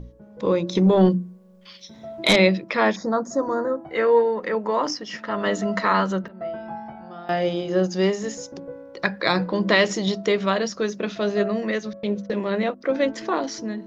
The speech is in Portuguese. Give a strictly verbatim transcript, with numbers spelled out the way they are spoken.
Pô, que bom. É, cara, final de semana eu, eu, eu gosto de ficar mais em casa também, mas às vezes a- acontece de ter várias coisas pra fazer num mesmo fim de semana e eu aproveito e faço, né?